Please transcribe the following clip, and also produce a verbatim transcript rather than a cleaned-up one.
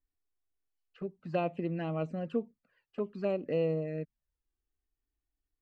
Çok güzel filmler var. Sana çok çok güzel, eee